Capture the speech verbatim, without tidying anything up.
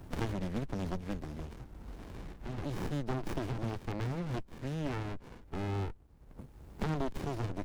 et je l'ai vu pour les autres villes d'ailleurs. Ici, donc, c'est Journal Femelle, et puis euh, euh, un des trésors du